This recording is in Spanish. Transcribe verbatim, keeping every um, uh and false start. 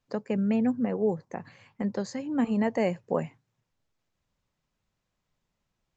que menos me gusta. Entonces, imagínate después.